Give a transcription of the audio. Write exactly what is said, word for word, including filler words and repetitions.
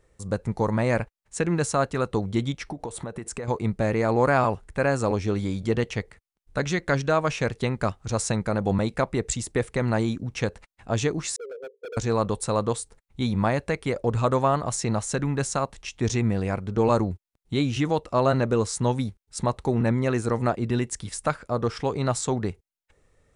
Bettencourt Meyers, sedmdesátiletou dědičku kosmetického impéria L'Oréal, které založil její dědeček. Takže každá vaše rtěnka, řasenka nebo make-up je příspěvkem na její účet a že už si dařila docela dost. Její majetek je odhadován asi na sedmdesát čtyři miliard dolarů. Její život ale nebyl snový, s matkou neměli zrovna idylický vztah a došlo i na soudy.